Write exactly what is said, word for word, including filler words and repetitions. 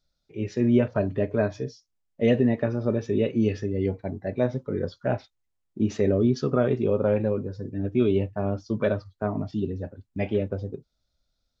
Ese día falté a clases. Ella tenía casa sola ese día y ese día yo falté a clases por ir a su casa. Y se lo hizo otra vez y otra vez le volvió a hacer negativo y ella estaba súper asustada aún así. Y le decía, pero mira que ya te hace